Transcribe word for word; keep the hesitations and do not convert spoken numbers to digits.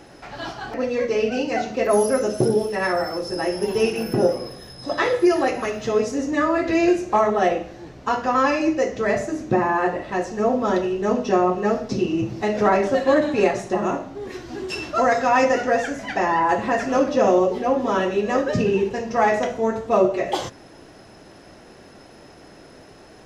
When you're dating, as you get older, the pool narrows, like the dating pool. So I feel like my choices nowadays are like a guy that dresses bad, has no money, no job, no teeth, and drives a Ford Fiesta. Or a guy that dresses bad, has no job, no money, no teeth, and drives a Ford Focus.